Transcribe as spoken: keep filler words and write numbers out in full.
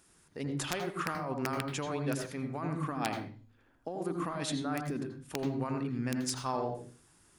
The entire crowd now joined as if in one cry. All the cries united formed one immense howl.